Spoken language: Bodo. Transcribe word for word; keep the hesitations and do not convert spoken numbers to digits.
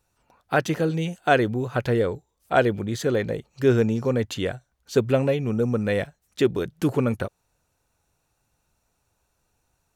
आथिखालनि आरिमु हाथायाव आरिमुनि सोलायनाय गोहोनि गनायथिआ जोबलांनाय नुनो मोननाया जोबोद दुखुनांथाव।